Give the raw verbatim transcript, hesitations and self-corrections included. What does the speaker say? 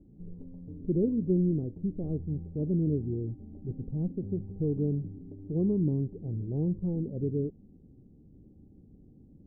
Today we bring you my two thousand seven interview with the pacifist pilgrim, former monk, and longtime editor